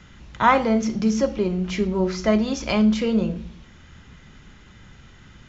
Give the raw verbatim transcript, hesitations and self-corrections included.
I learnt discipline through both studies and training